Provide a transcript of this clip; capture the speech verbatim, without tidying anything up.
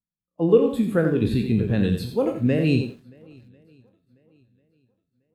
A little too friendly to seek independence, one of many